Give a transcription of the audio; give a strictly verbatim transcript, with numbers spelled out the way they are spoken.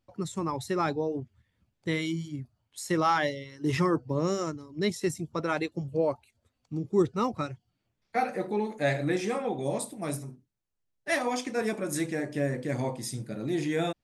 nacional, sei lá, igual tem, sei lá, é, Legião Urbana, nem sei se enquadraria como rock. Não curto, não, cara? Cara, eu colo... é, Legião eu gosto, mas. É, eu acho que daria pra dizer que é, que é, que é rock, sim, cara. Legião.